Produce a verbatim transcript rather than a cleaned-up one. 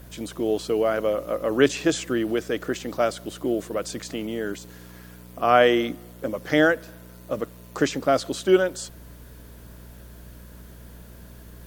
Christian school, so I have a, a rich history with a Christian classical school for about sixteen years. I am a parent of a Christian classical student.